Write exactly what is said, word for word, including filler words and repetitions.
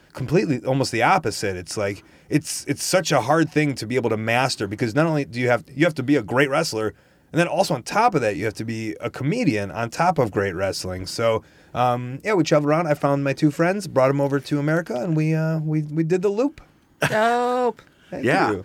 completely almost the opposite. It's like it's it's such a hard thing to be able to master because not only do you have you have to be a great wrestler, and then also on top of that you have to be a comedian on top of great wrestling. So um, yeah, we traveled around. I found my two friends, brought them over to America, and we uh, we we did the loop. Dope. Thank yeah. you.